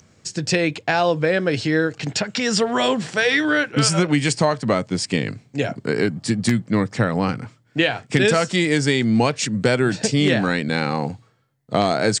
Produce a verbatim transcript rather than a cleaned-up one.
to take Alabama here. Kentucky is a road favorite. This uh, is that we just talked about this game. Yeah, uh, Duke, North Carolina. Yeah, Kentucky this, is a much better team yeah. right now. Uh, as